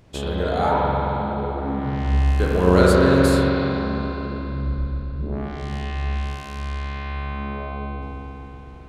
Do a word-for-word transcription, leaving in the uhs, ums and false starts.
Check it out. Bit more resonance.